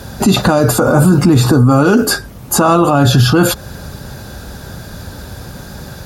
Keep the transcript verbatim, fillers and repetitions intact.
Tätigkeit veröffentlichte Wölth zahlreiche Schriften